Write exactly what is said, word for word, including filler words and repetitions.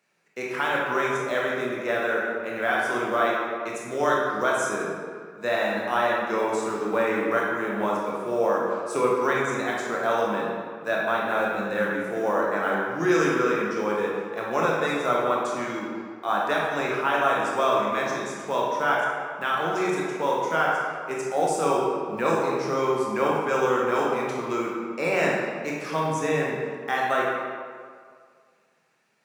It kind of brings everything together, and you're absolutely right. It's more aggressive than I Am Ghost or the way Requiem was before, so it brings an extra element that might not have been there before, and I really, really enjoyed it. And one of the things I want to uh, definitely highlight as well, you mentioned it's twelve tracks. Not only is it twelve tracks, it's also no intros, no filler, no interlude, and it comes in at like